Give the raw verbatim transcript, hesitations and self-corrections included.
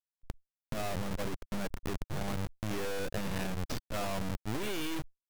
uh, my buddy Tim on here, and um, we